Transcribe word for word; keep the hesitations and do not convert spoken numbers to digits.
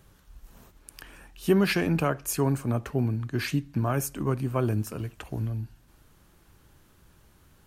Chemische Interaktion von Atomen geschieht meist über die Valenzelektronen.